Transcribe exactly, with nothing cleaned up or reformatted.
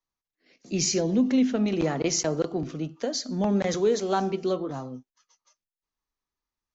I si el nucli familiar és seu de conflictes, molt més ho és l'àmbit laboral.